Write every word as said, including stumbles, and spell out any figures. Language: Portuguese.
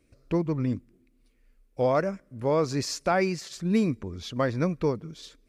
todo limpo. Ora, vós estáis limpos, mas não todos.